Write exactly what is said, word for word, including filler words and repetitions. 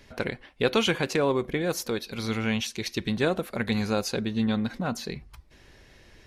Я тоже хотела бы приветствовать разоруженческих стипендиатов Организации Объединенных Наций.